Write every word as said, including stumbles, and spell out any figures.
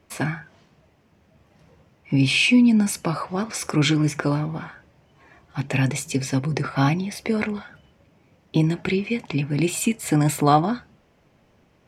Вещунина с похвал скружилась голова, от радости в забу дыхание сперла, и на приветливые лисицыны слова